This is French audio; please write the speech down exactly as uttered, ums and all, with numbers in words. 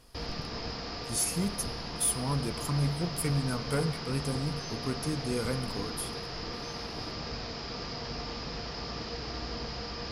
The Sleet sont un des premiers groupes féminins punk britanniques aux côtés des Raincoats.